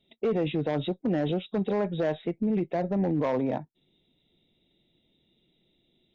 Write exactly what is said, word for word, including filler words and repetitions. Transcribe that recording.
era ajudar els japonesos contra l'exèrcit militar de Mongòlia.